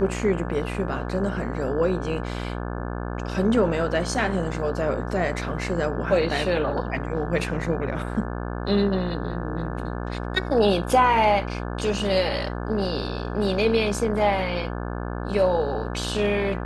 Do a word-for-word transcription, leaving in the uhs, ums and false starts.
不去就别去吧，真的很热。我已经很久没有在夏天的时候再再尝试在武汉待过了，我感觉我会承受不了。嗯嗯嗯嗯。那你在就是你你那边现在有吃